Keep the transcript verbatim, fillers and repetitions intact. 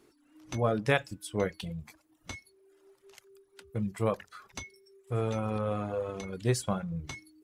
While that it's working, you can drop uh, this one.